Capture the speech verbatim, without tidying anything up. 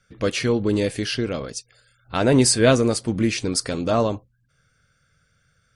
предпочел бы не афишировать. Она не связана с публичным скандалом.